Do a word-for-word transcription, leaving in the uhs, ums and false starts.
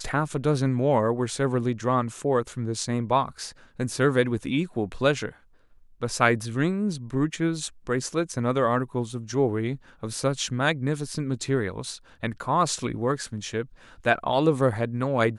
half a dozen more were severally drawn forth from the same box, and surveyed with equal pleasure. Besides rings, brooches, bracelets, and other articles of jewelry of such magnificent materials and costly workmanship that Oliver had no idea